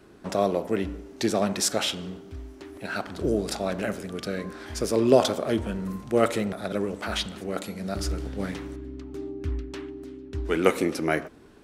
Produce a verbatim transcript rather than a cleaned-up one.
Dialogue, really design discussion, it happens all the time in everything we're doing. So there's a lot of open working and a real passion for working in that sort of way. We're looking to make